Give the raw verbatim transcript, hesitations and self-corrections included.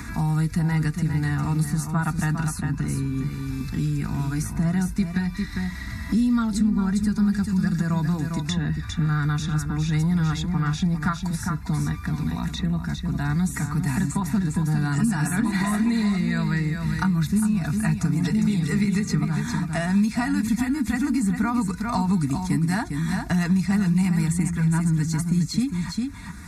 ovaj, te negativne, odnosno stvara predrasude i, i ovaj, stereotipe. I malo ćemo govoriti o tome kako garderoba utiče na naše raspoloženje, na naše ponašanje, kako se to nekad oblačilo, kako danas. Kako danas. Pretpostavljate da je danas slobodnije i ovaj... A možda i nije, eto, vidjet ćemo. Mihajlo je pripremio predloge za ovog vikenda. Mihajlo nema, ja se iskreno nadam da će stići.